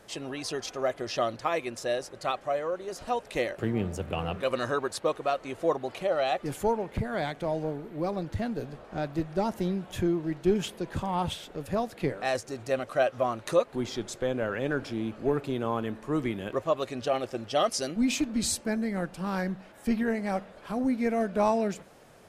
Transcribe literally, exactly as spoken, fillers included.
Research Director Sean Teigen says the top priority is health care. Premiums have gone up. Governor Herbert spoke about the Affordable Care Act. The Affordable Care Act, although well-intended, uh, did nothing to reduce the costs of health care. As did Democrat Vaughn Cook. We should spend our energy working on improving it. Republican Jonathan Johnson. We should be spending our time figuring out how we get our dollars